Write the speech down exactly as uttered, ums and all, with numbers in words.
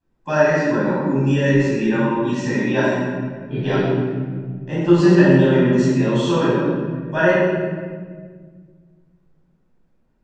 padres, bueno, un día decidieron irse de viaje, ¿ya? Ujú. Entonces la niña obviamente se quedó sola. Para